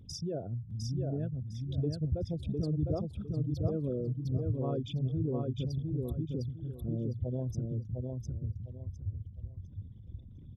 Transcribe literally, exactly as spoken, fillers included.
Si, à similaire, qui laisseront place ensuite à un débat, on espère qu'on pourra échanger de façon concrète pendant un certain temps.